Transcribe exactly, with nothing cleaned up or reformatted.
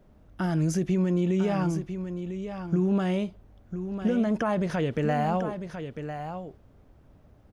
อ่านหนังสือพิมพ์วันนี้หรือยังหนังสือพิมพ์วันนี้หรือยังรู้ไหมรู้ไหมเรื่องนั้นกลายเป็นข่าวใหญ่ไปแล้วกลายเป็นข่าวใหญ่ไปแล้ว